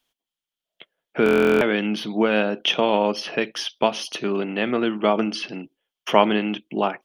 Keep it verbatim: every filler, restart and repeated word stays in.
Her parents were Charles Hicks Bustill and Emily Robinson, prominent blacks.